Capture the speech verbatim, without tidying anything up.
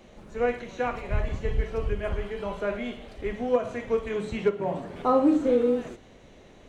C'est vrai que Richard, il réalise quelque chose de merveilleux dans sa vie, et vous, à ses côtés aussi, je pense. Ah oui, c'est...